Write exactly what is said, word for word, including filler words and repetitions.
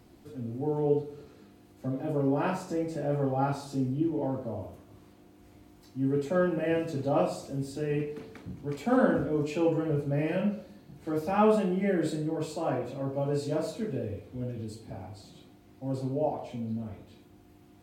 in the world. From everlasting to everlasting, you are God. You return man to dust and say, return, O children of man, for a thousand years in your sight are but as yesterday when it is past, or as a watch in the night.